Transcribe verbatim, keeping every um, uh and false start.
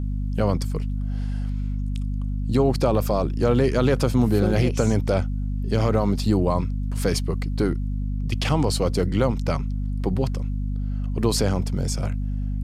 Jag var inte full. Jag åkte i alla fall. Jag, le- jag letade för mobilen, Fullis. Jag hittade den inte. Jag hörde av mig till Johan på Facebook. Du, det kan vara så att jag glömt den på båten. Och då säger han till mig så här: